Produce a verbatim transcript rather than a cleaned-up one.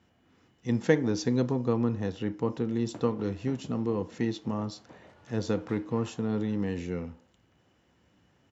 in fact the Singapore Government has reportedly stocked a huge number of face masks as a precautionary measure